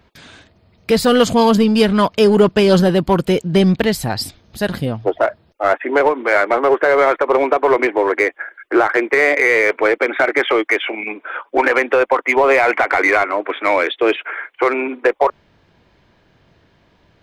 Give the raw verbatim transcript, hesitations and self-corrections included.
¿Qué son los Juegos de Invierno Europeos de Deporte de Empresas, Sergio? Pues así me, además me gusta que me haga esta pregunta por lo mismo, porque la gente eh, puede pensar que, soy, que es un, un evento deportivo de alta calidad, ¿no? Pues no, esto es son deportes